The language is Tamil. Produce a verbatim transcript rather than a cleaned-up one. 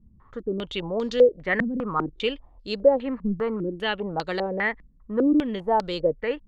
தொன்னூற்றி மூன்று ஜனவரி மார்ச்சில் இப்ராஹிம் ஹுசைன் மிர்சாவின் மகளான நூருன் நிசா பேகத்தை